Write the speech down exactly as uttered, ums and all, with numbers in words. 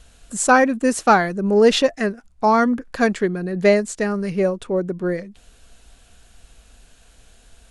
the sight of this fire, the militia and armed countrymen advanced down the hill toward the bridge.